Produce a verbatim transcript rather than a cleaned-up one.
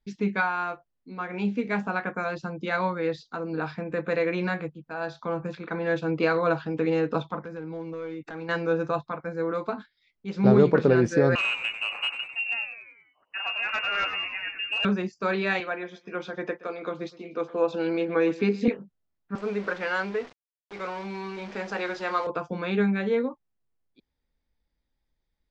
turística magnífica. Está la Catedral de Santiago, que es a donde la gente peregrina, que quizás conoces el Camino de Santiago, la gente viene de todas partes del mundo y caminando desde todas partes de Europa, y es muy impresionante de ver. De historia y varios estilos arquitectónicos distintos, todos en el mismo edificio, bastante impresionante, y con un incensario que se llama botafumeiro en gallego.